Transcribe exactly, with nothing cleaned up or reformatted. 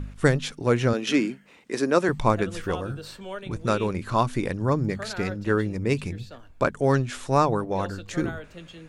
French L'Agence is another potted thriller with not only coffee and rum mixed in during the making, but orange flower water too.